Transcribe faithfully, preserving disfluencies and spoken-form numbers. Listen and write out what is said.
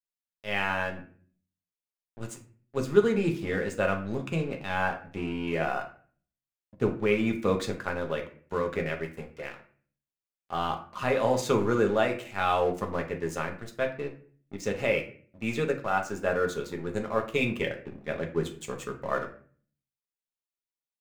And what's what's really neat here is that I'm looking at the uh, the way folks have kind of like broken everything down. Uh, I also really like how, from like a design perspective, you've said, hey, these are the classes that are associated with an arcane character. You've got like wizard, sorcerer, bard.